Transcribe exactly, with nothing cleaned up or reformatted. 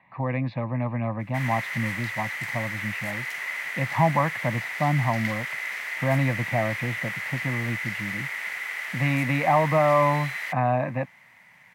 recordings over and over and over again, watch the movies, watch the television shows. It's homework, but it's fun homework for any of the characters, but particularly for Judy. The the elbow uh, that